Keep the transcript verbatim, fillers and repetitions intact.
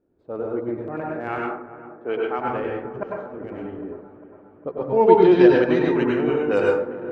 so that we can turn it down to accommodate the trucks we're going to use. But before we do that, we need to remove the